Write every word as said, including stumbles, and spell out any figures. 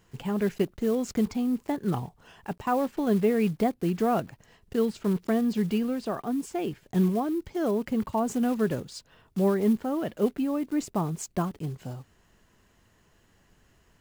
Counterfeit pills contain fentanyl, a powerful and very deadly drug. Pills from friends or dealers are unsafe, and one pill can cause an overdose. More info at opioid response dot info.